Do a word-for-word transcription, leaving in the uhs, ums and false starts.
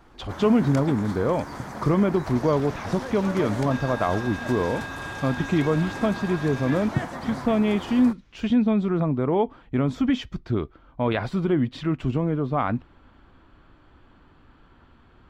저점을 지나고 있는데요. 그럼에도 불구하고 다섯 경기 연속 안타가 나오고 있고요. 어, 특히 이번 휴스턴 시리즈에서는 휴스턴이 추신, 추신 선수를 상대로 이런 수비 시프트, 어, 야수들의 위치를 조정해줘서 안